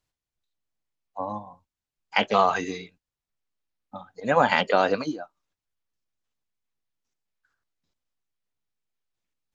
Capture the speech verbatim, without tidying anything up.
Ồ, hạ cờ thì ờ, vậy nếu mà hạ cờ thì mấy giờ?